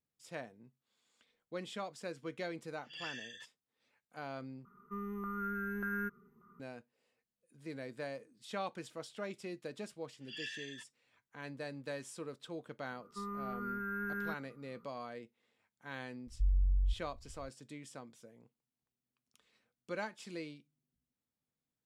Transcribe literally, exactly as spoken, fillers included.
ten, when Sharp says we're going to that planet, um, uh, you know, they're, Sharp is frustrated. They're just washing the dishes, and then there's sort of talk about um, a planet nearby, and Sharp decides to do something. But actually,